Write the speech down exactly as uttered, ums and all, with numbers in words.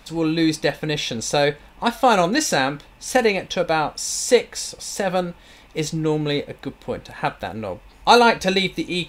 will lose definition. So I find on this amp, setting it to about six or seven is normally a good point to have that knob. I like to leave the E